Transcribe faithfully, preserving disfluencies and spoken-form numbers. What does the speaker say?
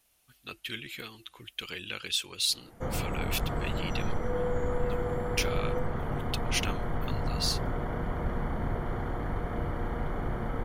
Natürlicher und kultureller Ressourcen verläuft bei jedem Nongja-Stamm anders.